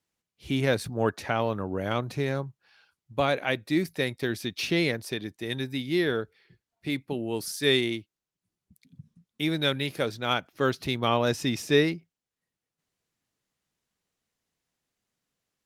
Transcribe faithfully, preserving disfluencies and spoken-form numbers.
he has more talent around him, but I do think there's a chance that at the end of the year, people will see even though Nico's not first team All-S-E-C